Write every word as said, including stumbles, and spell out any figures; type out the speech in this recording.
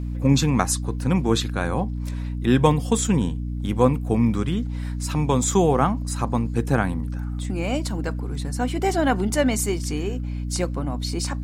공식 마스코트는 무엇일까요? 일 번 호순이, 이 번 곰돌이, 삼 번 수호랑, 사 번 베테랑입니다. 중에 정답 고르셔서 휴대전화 문자메시지 지역번호 없이 샵